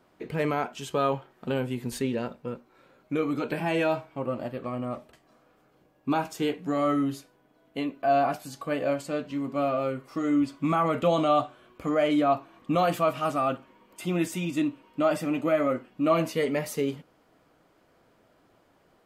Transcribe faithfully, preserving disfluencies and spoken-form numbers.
play match as well. I don't know if you can see that, but look, we've got De Gea. Hold on, edit line up. Matip, Rose, in uh, Azpilicueta, Sergio Roberto, Cruz, Maradona, Pereira, ninety-five Hazard, team of the season, ninety-seven Aguero, ninety-eight Messi.